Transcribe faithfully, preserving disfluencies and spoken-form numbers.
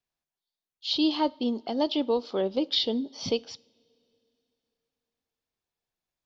She had been eligible for eviction six